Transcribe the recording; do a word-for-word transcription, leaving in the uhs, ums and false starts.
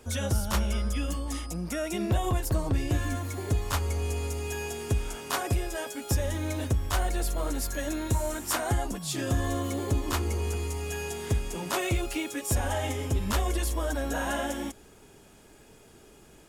just me and you. And girl, you know it's gonna be lovely. I cannot pretend, I just wanna spend more time with you. The way you keep it tight, you know just what I like.